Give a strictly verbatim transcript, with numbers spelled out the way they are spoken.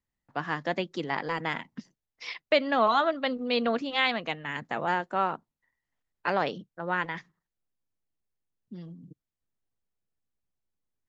ปะคะก็ได้กินละลาหน้าเป็นหนูว่ามันเป็นเมนูที่ง่ายเหมือนกันนะแต่ว่าก็อร่อยแล้วว่านะอืม